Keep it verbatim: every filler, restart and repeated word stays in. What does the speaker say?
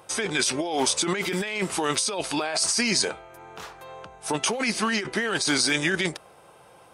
fitness woes to make a name for himself last season. From twenty-three appearances in Jurgen